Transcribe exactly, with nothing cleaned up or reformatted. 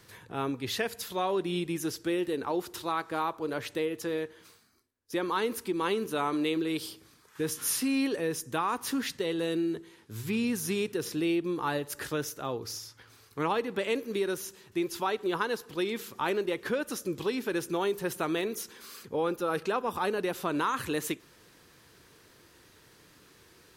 ähm, Geschäftsfrau, die dieses Bild in Auftrag gab und erstellte. Sie haben eins gemeinsam, nämlich das Ziel ist darzustellen, wie sieht das Leben als Christ aus. Und heute beenden wir das, den zweiten Johannesbrief, einen der kürzesten Briefe des Neuen Testaments und äh, ich glaube auch einer der vernachlässigten.